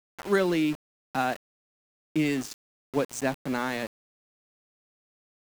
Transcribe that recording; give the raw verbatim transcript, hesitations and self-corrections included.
really uh, is what Zephaniah